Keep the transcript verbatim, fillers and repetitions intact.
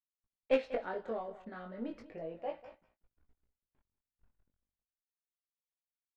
Echte Autoaufnahme mit Playback.